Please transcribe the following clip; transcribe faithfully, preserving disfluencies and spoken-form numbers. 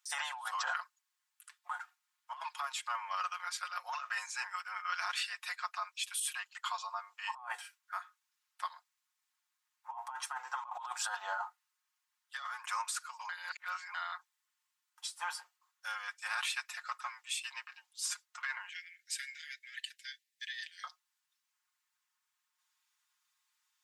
Seri boyunca. Buyurun. One Punch Man vardı mesela. Ona benzemiyor değil mi? Böyle her şeye tek atan, işte sürekli kazanan bir... Hayır. Heh, tamam. One Punch Man dedim bak, o da güzel ya. Ya benim canım sıkıldı o ya biraz yine. Ciddi misin? Evet ya, her şeye tek atan bir şey, ne bileyim, sıktı benim canım. Sen de evet, markete biri geliyor.